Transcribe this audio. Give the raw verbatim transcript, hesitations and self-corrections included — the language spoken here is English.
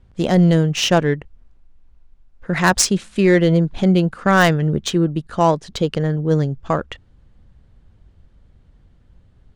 The unknown shuddered. Perhaps he feared an impending crime in which he would be called to take an unwilling part.